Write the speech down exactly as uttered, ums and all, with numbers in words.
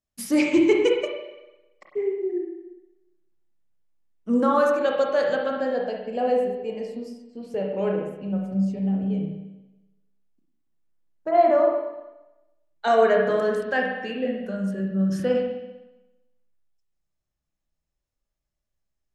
Sí. No, es que la, pata- la pantalla táctil a veces tiene sus, sus errores y no funciona bien. Pero ahora todo es táctil, entonces no sé.